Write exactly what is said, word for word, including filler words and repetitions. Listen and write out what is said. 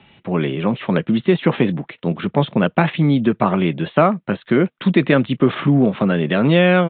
pour les gens qui font de la publicité sur Facebook. Donc je pense qu'on n'a pas fini de parler de ça parce que tout était un petit peu flou en fin d'année dernière.